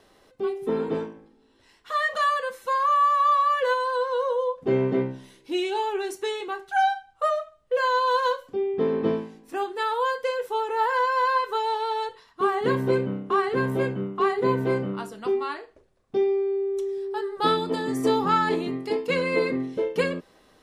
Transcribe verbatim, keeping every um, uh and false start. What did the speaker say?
I'm gonna follow. He always be my true love. From now until forever. I love him, I love him, I love him. Also nochmal. A mountain so high it can keep, keep.